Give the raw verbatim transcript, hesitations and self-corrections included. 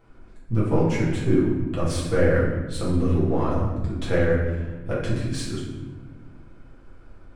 The vulture too doth spare some little while to tear at Tityus'